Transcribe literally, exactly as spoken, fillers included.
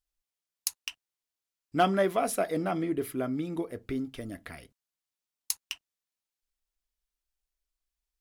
Nam Naivasha en nam miyude flamingo e piny Kenya kae.